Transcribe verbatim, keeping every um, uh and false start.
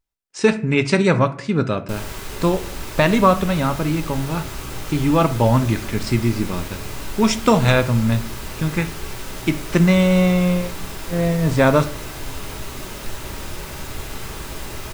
صرف نیچر یا وقت ہی بتاتا ہے. تو پہلی بات تو میں یہاں پر یہ کہوں گا کہ یو آر بورن گفٹیڈ. سیدھی سی بات ہے, کچھ تو ہے تم میں, کیونکہ اتنے زیادہ